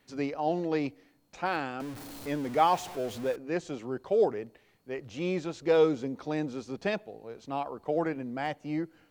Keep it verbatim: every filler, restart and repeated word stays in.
It's the only time in the Gospels that this is recorded, that Jesus goes and cleanses the temple. It's not recorded in Matthew